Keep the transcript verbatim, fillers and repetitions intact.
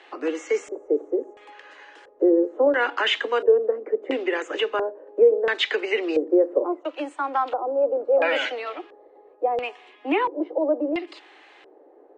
Böyle sessiz sessiz. Ee, sonra aşkıma dön ben kötüyüm biraz. Acaba yayından çıkabilir miyiz diye sor. Çok insandan da anlayabileceğimi evet. düşünüyorum. Yani ne yapmış olabilir ki?